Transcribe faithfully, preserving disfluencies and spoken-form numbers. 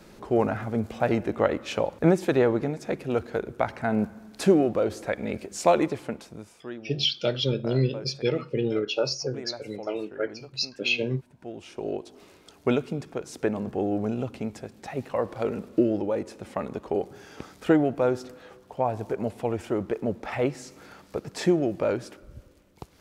corner having played the great shot. In this video we're going to take a look at the backhand two-wall boast technique. It's slightly different to the three-wall. Фитч также одними из первых приняли участие в экспериментальном проекте по сокращению. We're looking to put spin on the ball, we're looking to take our opponent all the way to the front of the court. Three-wall boast requires a bit more follow-through, a bit more pace, but the two-wall boast